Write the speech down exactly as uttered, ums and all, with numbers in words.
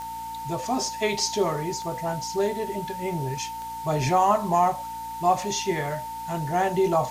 The first eight stories were translated into English by Jean-Marc Lofficier and Randy Lofficier.